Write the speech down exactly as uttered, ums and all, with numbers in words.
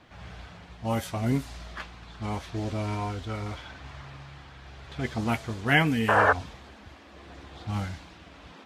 iPhone, so I thought uh, I'd uh, take a lap around the area. So